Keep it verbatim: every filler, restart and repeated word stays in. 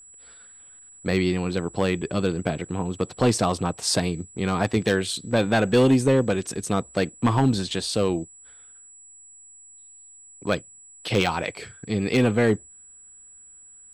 maybe anyone's ever played other than Patrick Mahomes, but the play style is not the same. You know, I think there's that that ability's there, but it's it's not like Mahomes is just so like chaotic in in a very